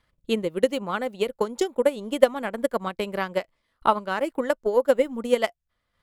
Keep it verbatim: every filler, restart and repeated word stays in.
இந்த விடுதி மாணவியர் கொஞ்சம் கூட இங்கிதமா நடந்துக்க மாட்டேங்கிறாங்க. அவங்க அறைக்குள்ள போகவே முடியல.